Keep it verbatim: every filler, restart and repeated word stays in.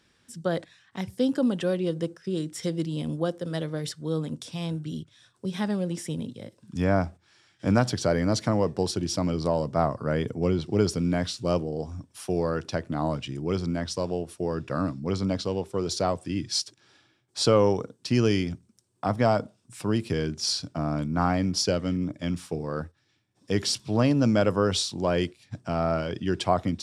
But I think a majority of the creativity and what the metaverse will and can be, we haven't really seen it yet. Yeah. And that's exciting. And that's kind of what Bull City Summit is all about, right? What is what is the next level for technology? What is the next level for Durham? What is the next level for the Southeast? So, Teely, I've got three kids, uh, nine, seven, and four. Explain the metaverse like uh, you're talking